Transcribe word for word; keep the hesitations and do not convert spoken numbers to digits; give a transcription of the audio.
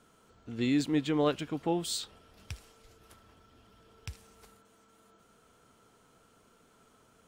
these medium electrical poles.